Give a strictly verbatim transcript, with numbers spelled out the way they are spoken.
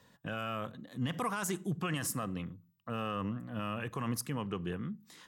neprochází úplně snadným ekonomickým obdobím.